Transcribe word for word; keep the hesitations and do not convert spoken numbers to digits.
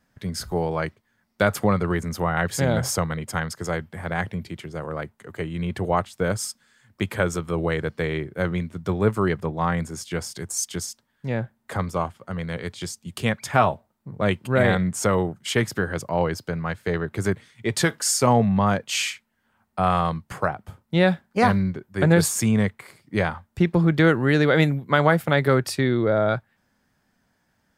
acting school, like that's one of the reasons why I've seen yeah. this so many times, because I had acting teachers that were like, okay, you need to watch this because of the way that they, I mean, the delivery of the lines is just, it's just, yeah, comes off. I mean, it's just, you can't tell. Like, right. And so Shakespeare has always been my favorite because it, it took so much um, prep. Yeah. Yeah. And the, and there's the scenic, yeah. people who do it really well. I mean, my wife and I go to, uh,